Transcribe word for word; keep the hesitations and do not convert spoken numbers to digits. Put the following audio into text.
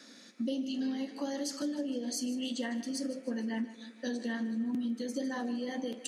Veintinueve cuadros coloridos y brillantes recuerdan los grandes momentos de la vida de Chuck.